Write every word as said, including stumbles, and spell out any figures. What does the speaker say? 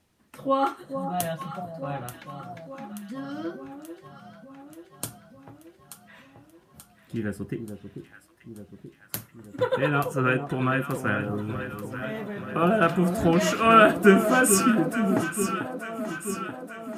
trois, voilà, c'est pour toi là. deux. Qui va sauter? Il va sauter. Il va sauter. Et non, ça va être pour Marie-François. Oh la pauvre tronche. Oh la de facile.